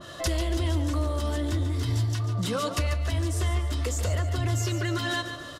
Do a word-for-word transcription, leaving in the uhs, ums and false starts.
Yo que pensé que esta era para siempre mala.